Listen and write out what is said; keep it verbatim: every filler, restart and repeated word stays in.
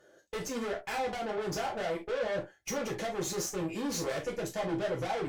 It's either Alabama wins outright or Georgia covers this thing easily. I think that's probably better value